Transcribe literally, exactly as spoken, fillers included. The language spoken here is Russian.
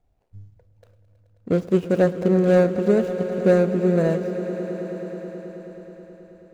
Если еще раз ты меня обидишь, я тебя обижу раз.